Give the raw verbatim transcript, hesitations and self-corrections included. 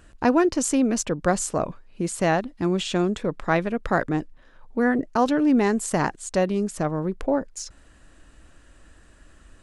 "I want to see Mister Breslow," he said, and was shown to a private apartment where an elderly man sat studying several reports.